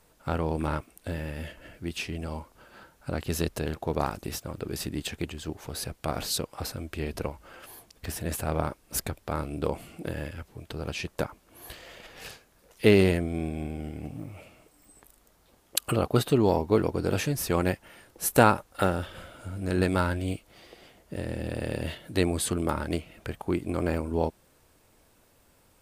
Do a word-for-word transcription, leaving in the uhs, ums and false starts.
a Roma, eh, vicino alla chiesetta del Quo Vadis, no? Dove si dice che Gesù fosse apparso a San Pietro che se ne stava scappando eh, appunto dalla città. E, mh, allora questo luogo, il luogo dell'ascensione, sta eh, nelle mani eh, dei musulmani, per cui non è un luogo